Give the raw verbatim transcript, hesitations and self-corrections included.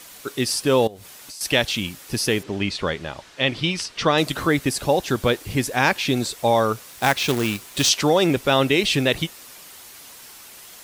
is still sketchy, to say the least, right now. And he's trying to create this culture, but his actions are actually destroying the foundation that he